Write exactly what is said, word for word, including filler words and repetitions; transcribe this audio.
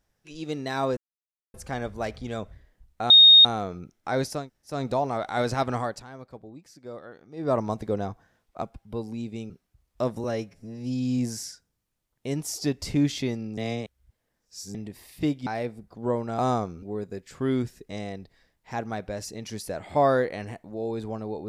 even now it's kind of like, you know, um, I was telling, telling Dalton, I, I was having a hard time a couple weeks ago, or maybe about a month ago now, up believing of like these institutions and figures I've grown up um, were the truth and had my best interest at heart and always wanted what was